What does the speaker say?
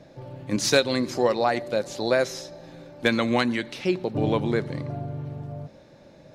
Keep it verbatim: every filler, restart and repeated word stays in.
in settling for a life that's less than the one you're capable of living.